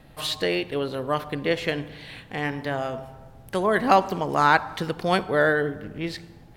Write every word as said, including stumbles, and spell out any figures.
state. It was a rough condition, and uh, the Lord helped him a lot to the point where he's